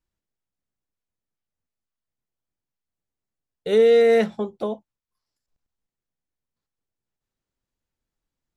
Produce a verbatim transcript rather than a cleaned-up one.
えー、本当？